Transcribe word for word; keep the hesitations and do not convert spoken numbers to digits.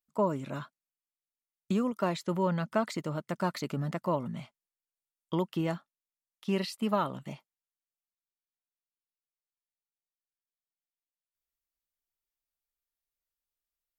Koira. Julkaistu vuonna kaksituhattakaksikymmentäkolme. Lukija Kirsti Valve.